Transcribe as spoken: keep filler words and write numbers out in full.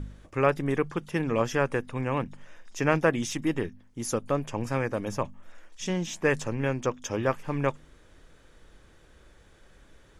블라디미르 푸틴 러시아 대통령은 지난달 이십일일 있었던 정상회담에서 신시대 전면적 전략협력